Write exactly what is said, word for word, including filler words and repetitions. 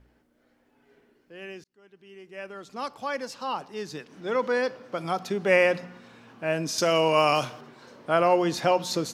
It is good to be together. It's not quite as hot, is it? A little bit, but not too bad. And so uh, that always helps us.